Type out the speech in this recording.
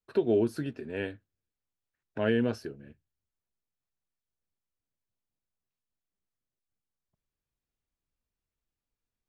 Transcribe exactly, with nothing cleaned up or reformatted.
くとこ多すぎてね、迷いますよね。